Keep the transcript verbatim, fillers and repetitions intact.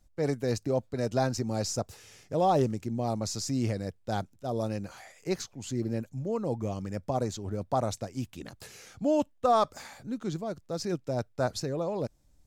perinteisesti oppineet länsimaissa ja laajemminkin maailmassa siihen, että tällainen eksklusiivinen monogaaminen parisuhde on parasta ikinä. Mutta nykyisin vaikuttaa siltä, että se ei ole ollenkaan